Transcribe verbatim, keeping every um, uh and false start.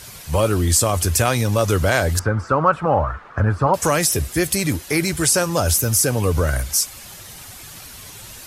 buttery soft Italian leather bags, and so much more. And it's all priced at fifty to eighty percent less than similar brands.